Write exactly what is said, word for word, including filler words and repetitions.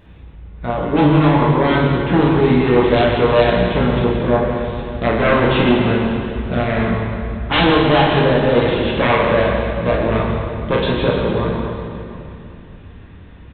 Uh, we'll went on a run for two or three years after that in terms of uh, our guard achievement. Um, I look back to that day as the start of that, that run, that successful run.